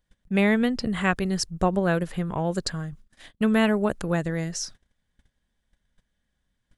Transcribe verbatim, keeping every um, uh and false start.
Merriment and happiness bubble out of him all the time, no matter what the weather is.